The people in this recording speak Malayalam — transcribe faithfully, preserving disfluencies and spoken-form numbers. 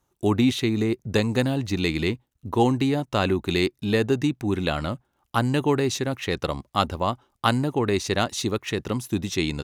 ഒഡീഷയിലെ ദെങ്കനാൽ ജില്ലയിലെ ഗോണ്ടിയ താലൂക്കിലെ ലതദിപൂരിലാണ് അന്നകോടേശ്വര ക്ഷേത്രം അഥവാ അന്നകോടേശ്വര ശിവക്ഷേത്രം സ്ഥിതി ചെയ്യുന്നത്.